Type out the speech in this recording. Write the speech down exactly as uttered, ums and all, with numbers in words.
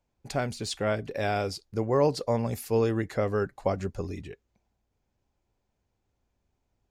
sometimes described as the world's only fully recovered quadriplegic.